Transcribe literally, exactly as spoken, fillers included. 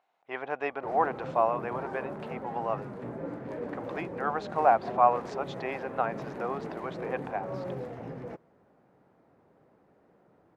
Even had they been ordered to follow, they would have been incapable of it. Complete nervous collapse followed such days and nights as those through which they had passed.